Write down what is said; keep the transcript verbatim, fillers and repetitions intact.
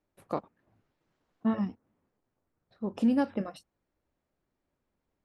か。はい。そう、気になってました。